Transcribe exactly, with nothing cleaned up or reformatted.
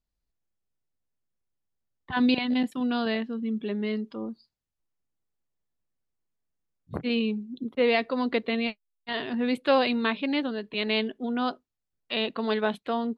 También es uno de esos implementos. Sí, se veía como que tenía, he visto imágenes donde tienen uno eh, como el bastón